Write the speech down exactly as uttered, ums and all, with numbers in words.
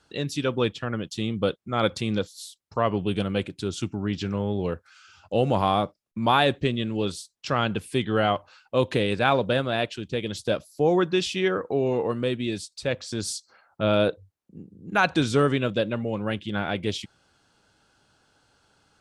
N C double A tournament team, but not a team that's probably going to make it to a super regional or Omaha. My opinion was trying to figure out, okay, is Alabama actually taking a step forward this year, or or maybe is Texas uh, not deserving of that number one ranking, I, I guess you